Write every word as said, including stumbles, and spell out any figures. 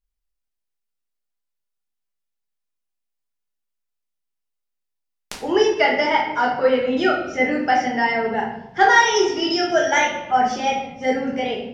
उम्मीद करते हैं आपको ये वीडियो जरूर पसंद आया होगा। हमारे इस वीडियो को लाइक और शेयर जरूर करें।